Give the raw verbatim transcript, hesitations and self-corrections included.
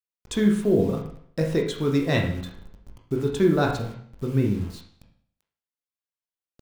Two former, ethics were the end, with the two latter the means.